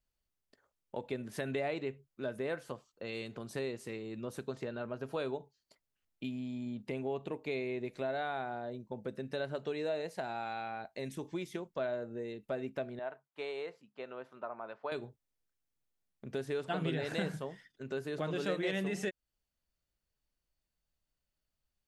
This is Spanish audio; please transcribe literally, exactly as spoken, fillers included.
o que sean de aire, las de Airsoft. Eh, entonces eh, no se consideran armas de fuego. Y tengo otro que declara incompetente a las autoridades a- en su juicio para, de- para dictaminar qué es y qué no es un arma de fuego. Entonces ellos Ah, cuando mira. leen eso, entonces ellos Cuando cuando ellos leen vienen, eso, dice,